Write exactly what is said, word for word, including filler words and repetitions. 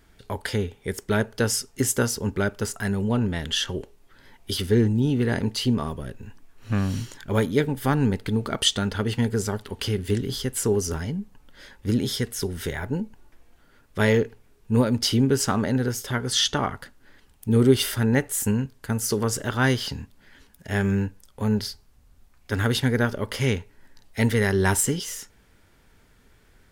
Okay, jetzt bleibt das, ist das und bleibt das eine One-Man-Show. Ich will nie wieder im Team arbeiten. Hm. Aber irgendwann mit genug Abstand habe ich mir gesagt, okay, will ich jetzt so sein? Will ich jetzt so werden? Weil nur im Team bist du am Ende des Tages stark. Nur durch Vernetzen kannst du was erreichen. Ähm, und dann habe ich mir gedacht, okay, entweder lasse ich's